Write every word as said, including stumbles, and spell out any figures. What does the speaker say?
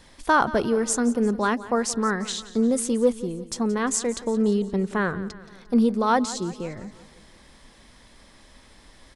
Thought but you were sunk in the Black Horse Marsh, and Missy with you, till Master told me you'd been found, and he'd lodged you here.